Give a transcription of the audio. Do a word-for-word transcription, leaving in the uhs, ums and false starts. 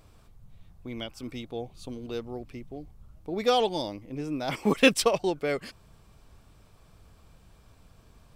We met some people, some liberal people, but we got along, and isn't that what it's all about?